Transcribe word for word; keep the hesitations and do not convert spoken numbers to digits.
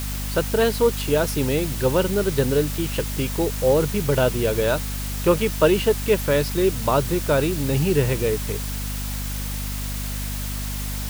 सत्रह सौ छियासी में गवर्नर जनरल की शक्ति को और भी बढ़ा दिया गया क्योंकि परिषद के फैसले बाध्यकारी नहीं रह गए थे।